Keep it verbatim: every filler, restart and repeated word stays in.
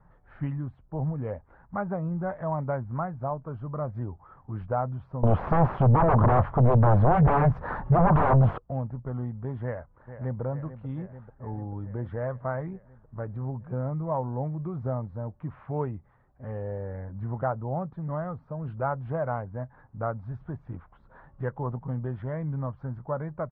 filhos por mulher, mas ainda é uma das mais altas do Brasil. Os dados são do Censo Demográfico de dois mil e dez, divulgados ontem pelo I B G E. Lembrando que o I B G E vai, vai divulgando ao longo dos anos, né? O que foi é, divulgado ontem não é, são os dados gerais, né? Dados específicos. De acordo com o I B G E, em mil novecentos e quarenta,